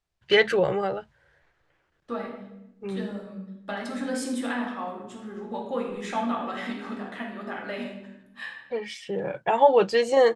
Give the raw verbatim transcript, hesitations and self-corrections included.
别琢磨了。对，这嗯，本来就是个兴趣爱好，就是如果过于烧脑了，有点儿看着有点儿累。确实。然后我最近